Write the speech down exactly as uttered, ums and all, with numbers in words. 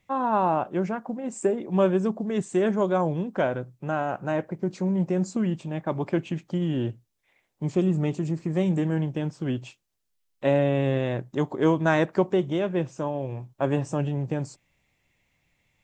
Ah, eu já comecei. Uma vez eu comecei a jogar um, cara, na, na época que eu tinha um Nintendo Switch, né? Acabou que eu tive que. Infelizmente, eu tive que vender meu Nintendo Switch. É, eu, eu, na época eu peguei a versão, a versão de Nintendo